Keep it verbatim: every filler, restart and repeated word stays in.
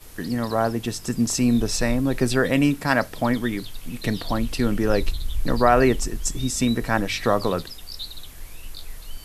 you know, Riley just didn't seem the same? Like, is there any kind of point where you you can point to and be like, you know, Riley, it's it's he seemed to kind of struggle a